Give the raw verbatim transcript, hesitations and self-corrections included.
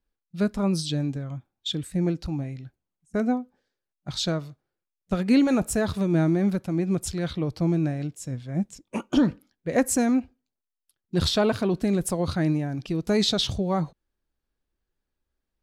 וטרנסג'נדר של פימייל טו מייל. בסדר? עכשיו, תרגיל מנצח ומהמם ותמיד מצליח לאותו מנהל צוות, בעצם נכשל לחלוטין לצורך העניין, כי אותה אישה שחורה